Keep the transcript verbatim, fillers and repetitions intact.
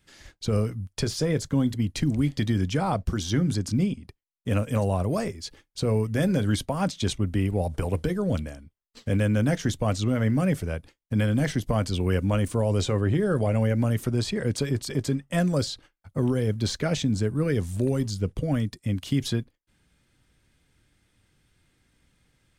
So to say it's going to be too weak to do the job presumes its need in a, in a lot of ways. So then the response just would be, well, I'll build a bigger one then. And then the next response is, we don't have any money for that. And then the next response is, well, we have money for all this over here. Why don't we have money for this here? It's a, it's it's an endless array of discussions that really avoids the point and keeps it